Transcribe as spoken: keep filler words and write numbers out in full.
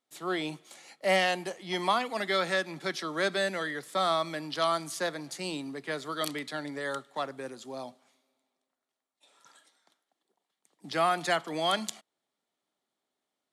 three. And you might want to go ahead and put your ribbon or your thumb in John seventeen, because we're going to be turning there quite a bit as well. John chapter one.